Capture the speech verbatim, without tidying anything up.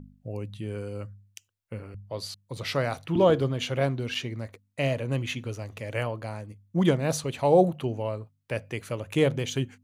hogy az, az a saját tulajdon, és a rendőrségnek erre nem is igazán kell reagálni. Ugyanez, hogyha autóval tették fel a kérdést, hogy